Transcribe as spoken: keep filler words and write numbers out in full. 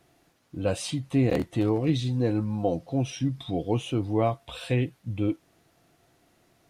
La cité a été originellement conçue pour recevoir près de .